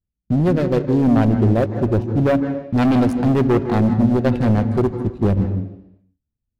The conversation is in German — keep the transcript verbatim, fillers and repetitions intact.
Mehrere ehemalige Leipziger Spieler nahmen das Angebot an, in ihre Heimat zurückzukehren.